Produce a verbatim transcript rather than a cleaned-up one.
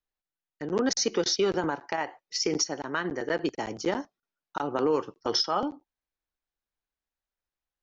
En una situació de mercat sense demanda d'habitatge, el valor del sòl